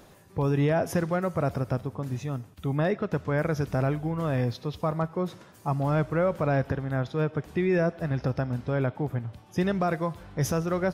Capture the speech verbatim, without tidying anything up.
Podría ser bueno para tratar tu condición. Tu médico te puede recetar alguno de estos fármacos a modo de prueba para determinar su efectividad en el tratamiento del acúfeno. Sin embargo, estas drogas